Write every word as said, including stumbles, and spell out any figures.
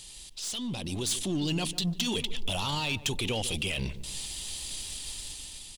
Somebody was fool enough to do it, but I took it off again.